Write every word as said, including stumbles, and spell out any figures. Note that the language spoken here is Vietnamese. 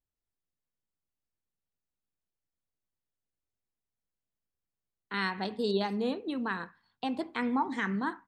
À vậy thì à, nếu như mà em thích ăn món hầm á